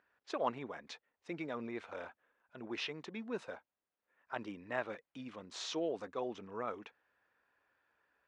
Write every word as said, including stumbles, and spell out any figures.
So on he went, thinking only of her, and wishing to be with her, and he never even saw the golden road.